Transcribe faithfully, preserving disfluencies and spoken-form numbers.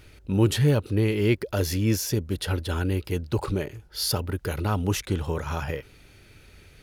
مجھے اپنے ایک عزیز سے بچھڑ جانے کے دکھ میں صبر کرنا مشکل ہو رہا ہے۔